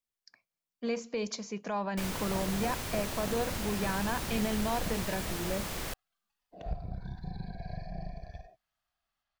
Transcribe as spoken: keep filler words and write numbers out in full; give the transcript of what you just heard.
Le specie si trovano in Colombia, Ecuador, Guyana e nel nord del Brasile.